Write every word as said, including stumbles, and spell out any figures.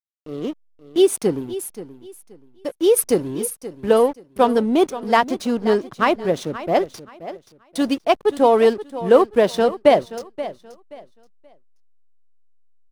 Easterlies. The easterlies blow from the mid-latitudinal high-pressure belt to the equatorial low-pressure belt.